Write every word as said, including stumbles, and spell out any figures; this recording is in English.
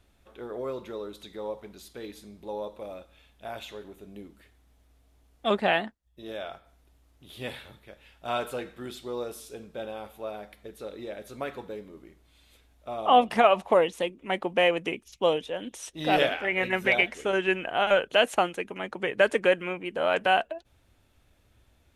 or oil drillers to go up into space and blow up a asteroid with a nuke. Okay. Yeah. Yeah, okay. Uh, it's like Bruce Willis and Ben Affleck. It's a yeah, it's a Michael Bay movie. Um, of, co- of course, like Michael Bay with the explosions. Gotta yeah, bring in a big exactly. explosion. Uh, that sounds like a Michael Bay. That's a good movie, though, I bet.